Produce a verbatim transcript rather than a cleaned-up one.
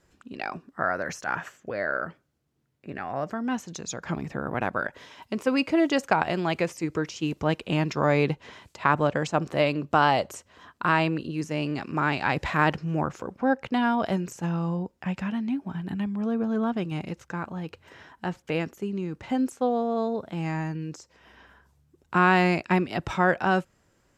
you know, our other stuff where, you know, all of our messages are coming through or whatever. And so we could have just gotten like a super cheap like Android tablet or something, but I'm using my iPad more for work now. And so I got a new one and I'm really, really loving it. It's got like a fancy new pencil, and I, I'm a part of